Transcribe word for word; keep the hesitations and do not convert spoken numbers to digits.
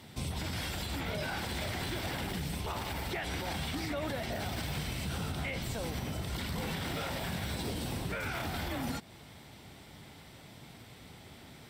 Get lost! Go to hell! It's over!